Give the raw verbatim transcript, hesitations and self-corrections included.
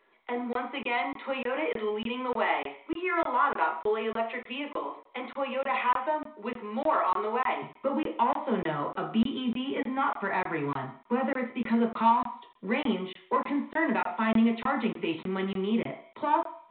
And once again, Toyota is leading the way. We hear a lot about fully electric vehicles, and Toyota has them with more on the way. But we also know a B E V is not for everyone, whether it's because of cost, range, or concern about finding a charging station when you need it. Plus,